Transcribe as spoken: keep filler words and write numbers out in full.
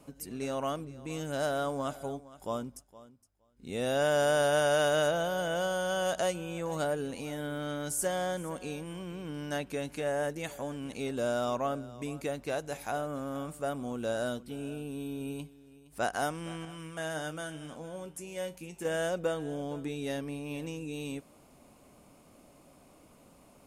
لربها وحقت يا أيها الإنسان إنك كادح إلى ربك كدحا فملاقيه فأما من أوتي كتابه بيمينه